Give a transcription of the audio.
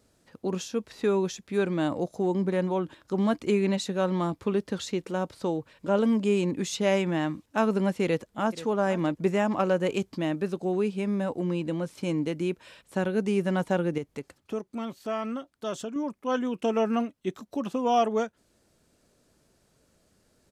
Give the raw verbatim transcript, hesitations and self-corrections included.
Uruşup sögüşüp ýörme, okuwyň bilen bol gymmat egineşik alma, puly tygşytlap sow, galyň geyin üşäýmä, agdyňa seret, aç bolaýma, bizem alada etme, biz gowy hemme umydymyz sende diýip sargy diýdina sargy etdik. Türkmenistanyň daşary ýurt valyutalarynyň iki kursu bar we